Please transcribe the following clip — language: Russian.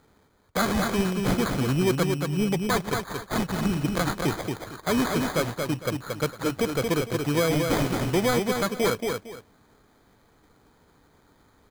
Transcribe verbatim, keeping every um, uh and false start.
Там интересно, у него там мимо пальцев деньги простые. А если сказать, тот, который подпевает, бывает и такое.